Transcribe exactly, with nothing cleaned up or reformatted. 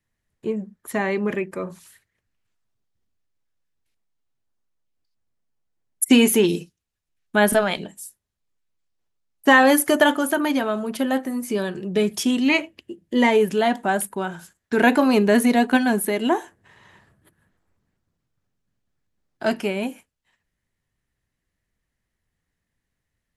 Y sabe muy rico. Sí, sí, más o menos. ¿Sabes qué otra cosa me llama mucho la atención? De Chile, la isla de Pascua. ¿Tú recomiendas ir a conocerla? Ok.